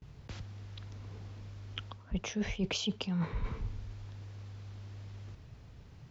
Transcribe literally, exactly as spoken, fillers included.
хочу фиксики